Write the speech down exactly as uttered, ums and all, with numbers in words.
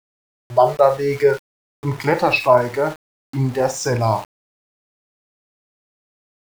Wanderwege und Klettersteige in der Sella.